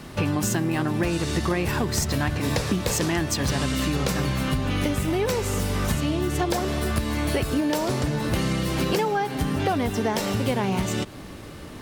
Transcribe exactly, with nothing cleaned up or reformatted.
King will send me on a raid of the Grey Host, and I can beat some answers out of a few of them. Is Lyris seeing someone that you know of? You know what? Don't answer that. Forget I asked.